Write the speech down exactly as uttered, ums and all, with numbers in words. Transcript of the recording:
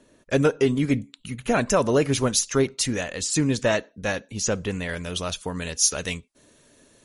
And the, and you could you could kind of tell the Lakers went straight to that as soon as that that he subbed in there in those last four minutes. I think